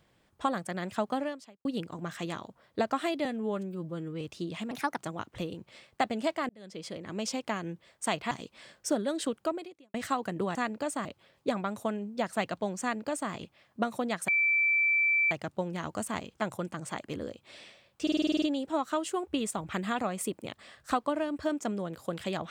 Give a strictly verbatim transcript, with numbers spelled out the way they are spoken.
พอหลังจากนั้นเขาก็เริ่มใช้ผู้หญิงออกมาเขย่าแล้วก็ให้เดินวนอยู่บนเวทีให้มันเข้ากับจังหวะเพลงแต่เป็นแค่การเดินเฉยๆนะไม่ใช่การใส่ท่าส่วนเรื่องชุดก็ไม่ได้เตรียมให้เข้ากันด้วยสั้นก็ใส่อย่างบางคนอยากใส่กระโปรงสั้นก็ใส่บางคนอยากใส่กระโปรงยาวก็ใส่ต่างคนต่างใส่ไปเลยทีนี้พอเข้าช่วงปีสองพันห้าร้อยสิบเนี่ยเขาก็เริ่มเพิ่มจำนวนคนเขย่า